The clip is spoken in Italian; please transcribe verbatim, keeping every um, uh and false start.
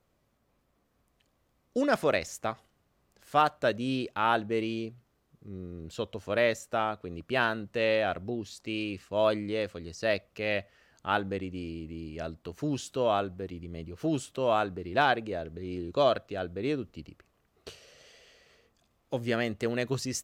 Una foresta fatta di alberi, mh, sottoforesta, quindi piante, arbusti, foglie, foglie secche, alberi di, di alto fusto, alberi di medio fusto, alberi larghi, alberi corti, alberi di tutti i tipi. Ovviamente un ecosistema